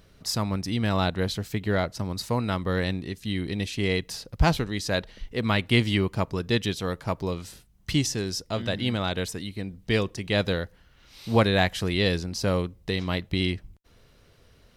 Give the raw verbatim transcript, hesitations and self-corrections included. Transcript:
someone's email address or figure out someone's phone number. And if you initiate a password reset, it might give you a couple of digits or a couple of pieces of mm-hmm. that email address that you can build together what it actually is. And so they might be